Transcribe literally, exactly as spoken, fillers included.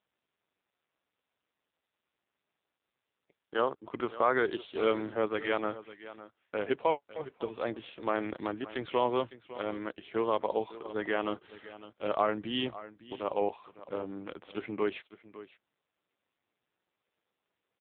Ja, gute Frage. Ich ähm, höre sehr gerne äh, Hip-Hop. Das ist eigentlich mein mein Lieblingsgenre. Ähm, ich höre aber auch sehr gerne äh, R and B oder auch ähm, zwischendurch